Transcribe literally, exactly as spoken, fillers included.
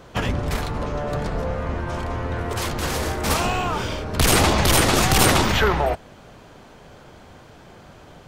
Two more.